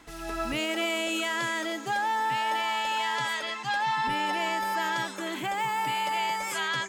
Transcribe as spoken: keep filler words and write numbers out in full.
मेरे यार दो मेरे यार दो मेरे साथ है मेरे साथ